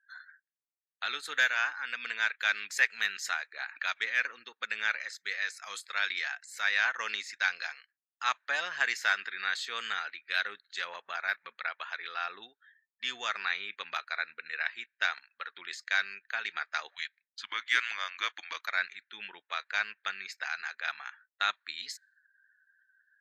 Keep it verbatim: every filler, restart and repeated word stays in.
Halo saudara, Anda mendengarkan segmen Saga K B R untuk pendengar S B S Australia. Saya Roni Sitanggang. Apel Hari Santri Nasional di Garut, Jawa Barat beberapa hari lalu diwarnai pembakaran bendera hitam bertuliskan kalimat tauhid. Sebagian menganggap pembakaran itu merupakan penistaan agama. Tapi